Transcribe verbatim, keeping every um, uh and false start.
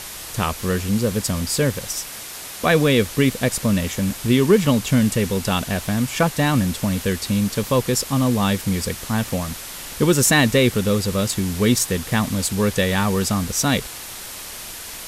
top versions of its own service. By way of brief explanation, the original Turntable dot f m shut down in twenty thirteen to focus on a live music platform. It was a sad day for those of us who wasted countless workday hours on the site.